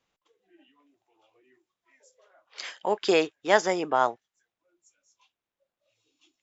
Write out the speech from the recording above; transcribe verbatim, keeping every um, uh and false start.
окей я заебал